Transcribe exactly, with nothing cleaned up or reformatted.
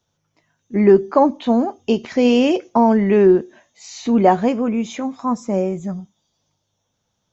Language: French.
Le canton est créé en le sous la Révolution française.